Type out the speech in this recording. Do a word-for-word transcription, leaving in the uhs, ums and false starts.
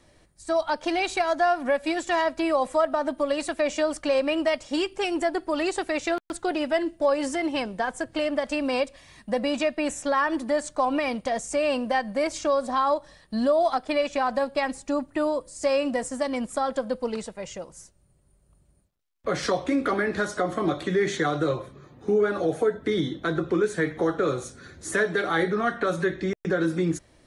So Akhilesh Yadav refused to have tea offered by the police officials, claiming that he thinks that the police officials could even poison him. That's a claim that he made. The B J P slammed this comment, uh, saying that this shows how low Akhilesh Yadav can stoop to, saying this is an insult of the police officials. A shocking comment has come from Akhilesh Yadav, who, when offered tea at the police headquarters, said that I do not trust the tea that is being